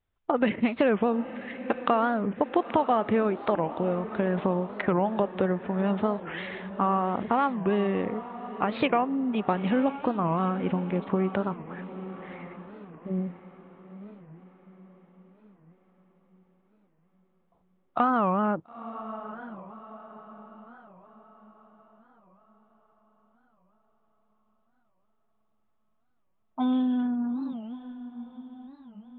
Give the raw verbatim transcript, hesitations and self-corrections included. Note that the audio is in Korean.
아, 네. 그래서 약간 서포터가 되어 있더라고요. 그래서 그런 것들을 보면서, 아, 사람들, 아, 실언이 많이 흘렀구나, 이런 게 보이더라고요. 음. 아, 아, 음,